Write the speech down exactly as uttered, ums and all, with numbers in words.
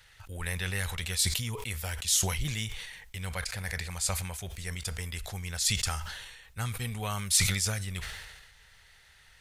Unaendelea kutegea sikio idhaa Kiswahili inayopatikana katika masafa mafupi ya mita bendi kumi na sita. Na mpendwa msikilizaji, ni